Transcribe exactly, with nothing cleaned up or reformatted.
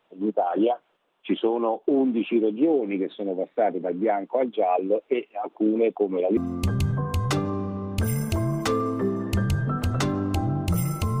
in Italia ci sono undici regioni che sono passate dal bianco al giallo e alcune come la